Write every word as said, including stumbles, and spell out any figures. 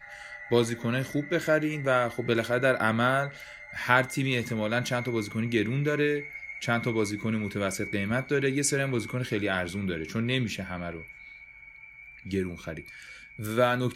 بازیکنای خوب بخرین و خب بالاخره در عمل هر تیمی احتمالاً چند تا بازیکن گرون داره، چند تا بازیکن متوسط قیمت داره، یه سری هم بازیکن خیلی ارزون داره، چون نمیشه همه رو گرون خرید. و نکته